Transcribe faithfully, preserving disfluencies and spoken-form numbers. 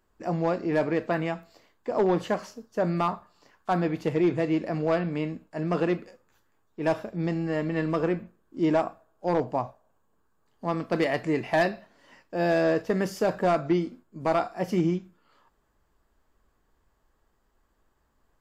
الأموال إلى بريطانيا كأول شخص تم قام بتهريب هذه الأموال من المغرب إلى من من المغرب إلى أوروبا. ومن طبيعة الحال آه تمسك ببراءته